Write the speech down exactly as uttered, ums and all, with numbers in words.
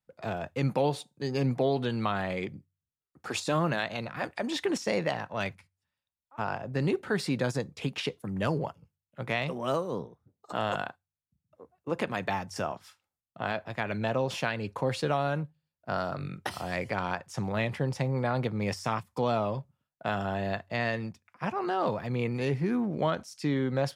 uh, embol- embolden my persona. And I'm, I'm just going to say that, like, uh, the new Percy doesn't take shit from no one, okay? Whoa. uh, look at my bad self. I, I got a metal shiny corset on. Um, I got some lanterns hanging down, giving me a soft glow. Uh, and I don't know. I mean, who wants to mess